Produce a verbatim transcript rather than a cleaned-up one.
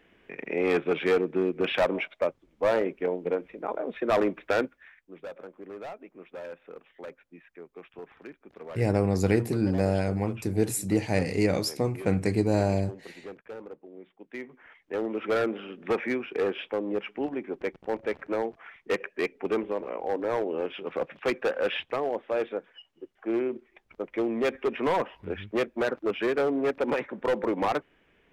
em exagero de, de acharmos que está tudo bem e que é um grande sinal. É um sinal importante, que nos dá tranquilidade e que nos dá esse reflexo disso que eu, que eu estou a referir, que o trabalho... يعني لو نظرية المالتيفيرس دي حقيقية أصلا فأنت كده... Um presidente de Câmara para um executivo é um dos grandes desafios, é a gestão de dinheiros públicos, até que ponto é que não, é que, é que podemos ou não, feita a gestão, ou seja, de que, portanto, que é um dinheiro de todos nós. Este dinheiro que Merck gera é um dinheiro também que o próprio Marco